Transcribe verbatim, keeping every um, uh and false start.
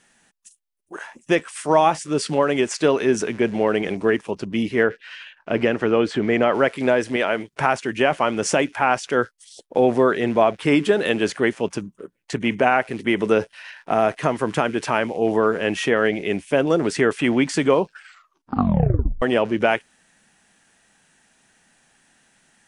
thick frost this morning, it still is a good morning and grateful to be here. Again, for those who may not recognize me, I'm Pastor Jeff. I'm the site pastor over in Bobcaygeon, and just grateful to to be back and to be able to uh, come from time to time over and sharing in Fenland. Was here a few weeks ago. I'll be back